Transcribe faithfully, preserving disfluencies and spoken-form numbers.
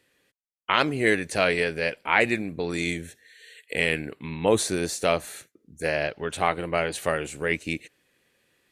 I'm here to tell you that I didn't believe in most of the stuff that we're talking about as far as Reiki.